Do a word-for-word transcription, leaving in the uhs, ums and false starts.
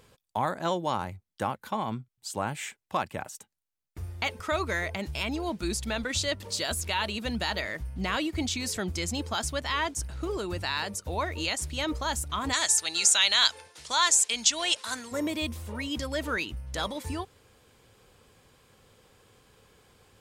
R-L-Y.com slash podcast. At Kroger, an annual Boost membership just got even better. Now you can choose from Disney Plus with ads, Hulu with ads, or E S P N Plus on us when you sign up. Plus, enjoy unlimited free delivery, double fuel.